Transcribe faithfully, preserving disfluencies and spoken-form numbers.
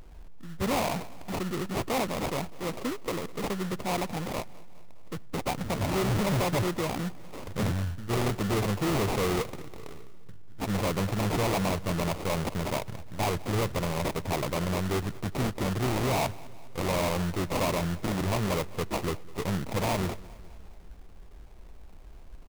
bra. Alltså det ska vara så. Det är fint eller så får vi betala kanske uppifrån. Så det är liksom att prata lite om. Det är lite det som skiljer sig som sagt, de finansiella marknaderna från som sagt, verkligheten om man ska kalla det. Men om det är i typ en brua eller en typ av en bilhandlare plötsligt en Ferrari